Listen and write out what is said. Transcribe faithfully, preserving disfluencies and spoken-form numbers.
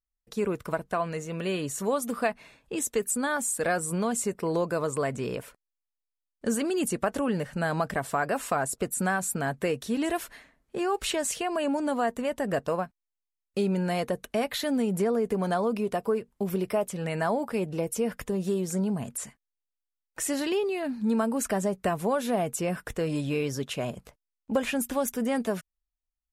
блокирует квартал на земле и с воздуха, и спецназ разносит логово злодеев. Замените патрульных на макрофагов, а спецназ на Т-киллеров, и общая схема иммунного ответа готова. Именно этот экшен и делает иммунологию такой увлекательной наукой для тех, кто ею занимается. К сожалению, не могу сказать того же о тех, кто ее изучает. Большинство студентов